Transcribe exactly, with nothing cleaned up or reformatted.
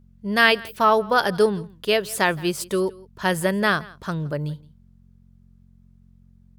Night ꯐꯥꯎꯕ ꯑꯗꯨꯝ ꯀꯦꯕ ꯁꯥꯔꯕꯤꯁꯇꯨ ꯐꯖꯅ ꯐꯪꯕꯅꯤ꯫